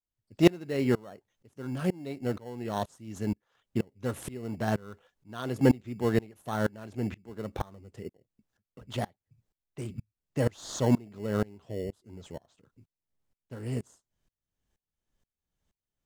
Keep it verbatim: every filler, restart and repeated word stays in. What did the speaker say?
At the end of the day, you're right. If they're nine and eight and they're going the off season, you know, they're feeling better. Not as many people are going to get fired. Not as many people are going to pound on the table. But Jack, they there's so many glaring holes in this roster. There is.